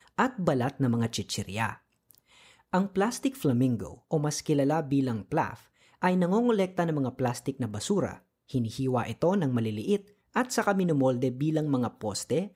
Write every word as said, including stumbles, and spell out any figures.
at balat ng mga chichirya. Ang plastic flamingo o mas kilala bilang P L A F ay nangongolekta ng mga plastic na basura, hinihiwa ito ng maliliit at saka minumolde bilang mga poste